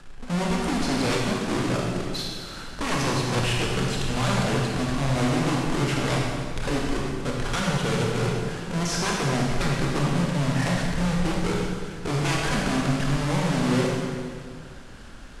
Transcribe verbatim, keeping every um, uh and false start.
And one of the things is I have to realize there is as much difference to my life between a little bourgeois paper, a counter editor, and a slippery print of an open half-pin paper, as there can be between one and the other.